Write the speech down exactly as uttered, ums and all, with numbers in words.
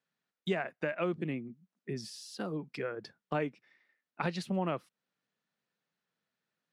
yeah, the opening is so good. Like, I just want to